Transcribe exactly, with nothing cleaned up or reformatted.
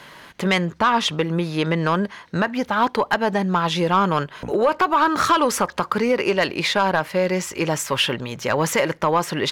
ثمانية عشر بالمية منهم ما بيتعاطوا أبدا مع جيرانهم. وطبعا خلص التقرير إلى الإشارة فارس إلى السوشيال ميديا، وسائل التواصل